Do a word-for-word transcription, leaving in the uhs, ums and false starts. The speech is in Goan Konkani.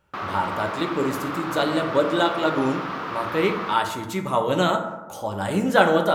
भारतांतले परिस्थितींत जाल्ल्या बदलाक लागून म्हाका एक आशेची भावना खोलायेन जाणवता.